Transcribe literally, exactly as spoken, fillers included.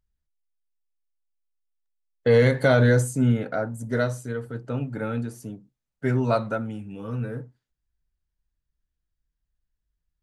É, cara, e assim, a desgraceira foi tão grande, assim, pelo lado da minha irmã, né?